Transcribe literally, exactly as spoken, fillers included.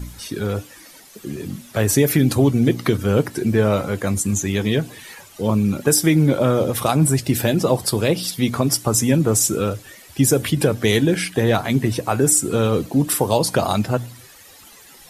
äh, bei sehr vielen Toten mitgewirkt in der äh, ganzen Serie. Und deswegen äh, fragen sich die Fans auch zu Recht, wie konnte es passieren, dass äh, dieser Peter Baelish, der ja eigentlich alles äh, gut vorausgeahnt hat,